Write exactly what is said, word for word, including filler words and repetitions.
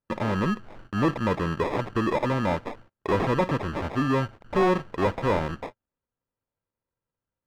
آمن مدمج بحذف الإعلانات وشبكة خفية تور وكراون.